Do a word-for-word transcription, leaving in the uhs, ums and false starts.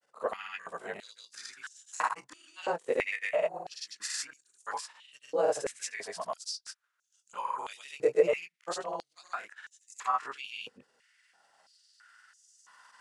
less than six months. So I think that any personal like contravene